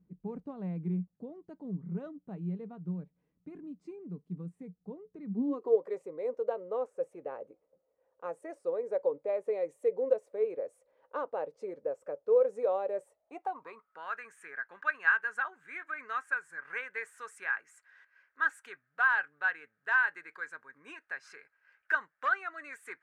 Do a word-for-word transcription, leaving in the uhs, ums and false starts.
Porto Alegre conta com rampa e elevador, permitindo que você contribua com o crescimento da nossa cidade. As sessões acontecem às segundas-feiras, a partir das quatorze horas, e também podem ser acompanhadas ao vivo em nossas redes sociais. Mas que barbaridade de coisa bonita, che! Campanha Municipal